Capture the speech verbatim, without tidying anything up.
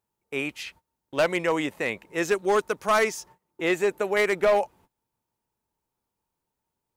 H. Let me know what you think. Is it worth the price? Is it the way to go?